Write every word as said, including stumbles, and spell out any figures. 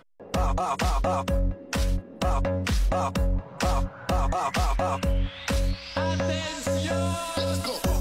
Up, up, up, up. Up, up, up, up, up, up, up. Atención. Let's go.